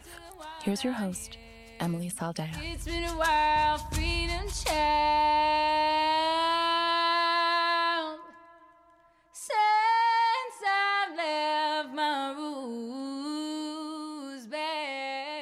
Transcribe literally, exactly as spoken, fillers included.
Here's your host, Emily Saldaya. It's been a while, freedom child, since I left my roots back.